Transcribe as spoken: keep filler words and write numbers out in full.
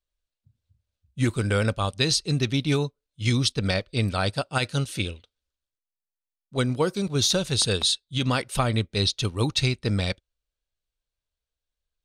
You can learn about this in the video Use the Map in Leica icon field. When working with surfaces, you might find it best to rotate the map